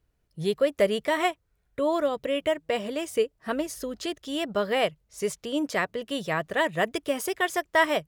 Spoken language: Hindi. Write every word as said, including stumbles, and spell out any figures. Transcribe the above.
ये कोई तरीका है? टूर ऑपरेटर पहले से हमें सूचित किए बगैर सिस्टीन चैपल की यात्रा रद्द कैसे कर सकता है?